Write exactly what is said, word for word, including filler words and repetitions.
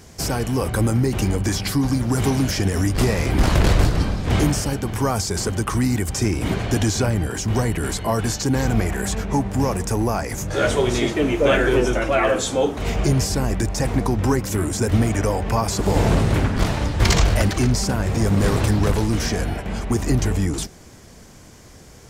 Inside look on the making of this truly revolutionary game. Inside the process of the creative team, the designers, writers, artists, and animators who brought it to life. That's what we need. It's going to be better than the cloud of smoke. Inside the technical breakthroughs that made it all possible. And inside the American Revolution, with interviews